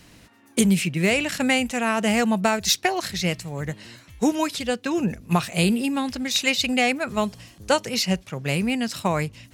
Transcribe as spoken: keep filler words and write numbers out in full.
individuele gemeenteraden helemaal buitenspel gezet worden. Hoe moet je dat doen? Mag één iemand een beslissing nemen? Want dat is het probleem in het Gooi.